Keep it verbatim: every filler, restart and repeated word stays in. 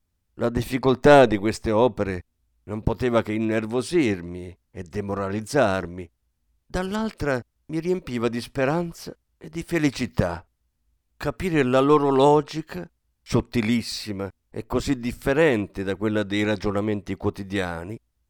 La difficoltà di queste opere non poteva che innervosirmi e demoralizzarmi, dall'altra mi riempiva di speranza e di felicità. Capire la loro logica, sottilissima e così differente da quella dei ragionamenti quotidiani,